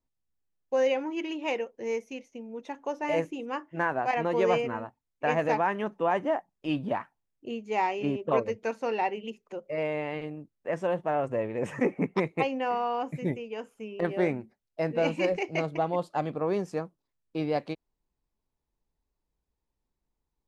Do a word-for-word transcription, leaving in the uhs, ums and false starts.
podríamos ir ligero, es decir, sin muchas cosas Es encima nada, para no llevas poder, nada. Traje de exacto, baño, toalla y ya. y ya, Y y todo. protector solar y listo. Eh, eso es para los débiles. Ay, no, sí, sí, yo sí, En yo. fin, entonces nos vamos a mi provincia y de aquí